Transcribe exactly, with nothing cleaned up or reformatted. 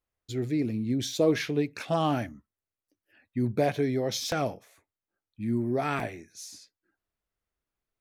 is revealing. You socially climb. You better yourself. You rise.